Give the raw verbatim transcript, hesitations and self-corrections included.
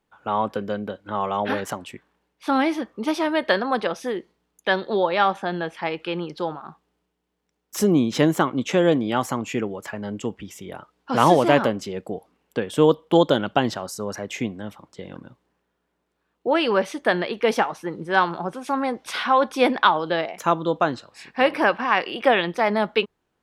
然后等等等，好，然后我也上去。什么意思？你在下面等那么久是等我要升了才给你做吗？是你先上，你确认你要上去了，我才能做 P C R，哦，然后我再等结果。对，所以我多等了半小时，我才去你那房间，有没有？我以为是等了一个小时，你知道吗？我这上面超煎熬的，哎，差不多半小时，很可怕。一个人在那病